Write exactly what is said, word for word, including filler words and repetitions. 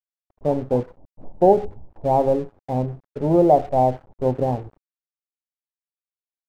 center sports, travel, and rural affairs programs.